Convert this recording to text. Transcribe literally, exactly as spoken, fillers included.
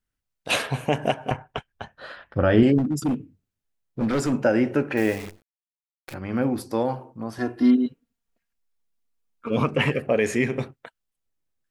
Por ahí un, resu- un resultadito que, que a mí me gustó, no sé a ti cómo te haya parecido.